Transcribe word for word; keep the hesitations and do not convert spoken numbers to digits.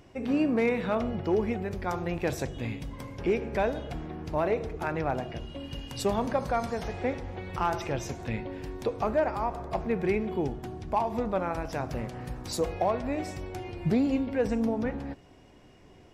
जिंदगी में हम दो ही दिन काम नहीं कर सकते हैं, एक कल और एक आने वाला कल। सो हम कब काम कर सकते हैं? आज कर सकते हैं। तो अगर आप अपने ब्रेन को पावरफुल बनाना चाहते हैं, so always be in present moment.